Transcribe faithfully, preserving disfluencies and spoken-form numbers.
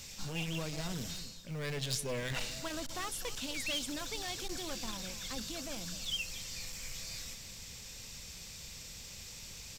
What do you like on you? And Raina just there. Well, if that's the case, there's nothing I can do about it. I give in.